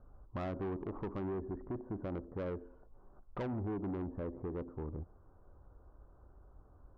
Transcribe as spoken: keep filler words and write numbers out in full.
Maar door het offer van Jezus Christus aan het kruis kan heel de mensheid gered worden.